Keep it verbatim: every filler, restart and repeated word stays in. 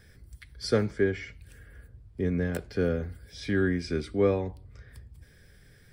sunfish in that uh, series as well.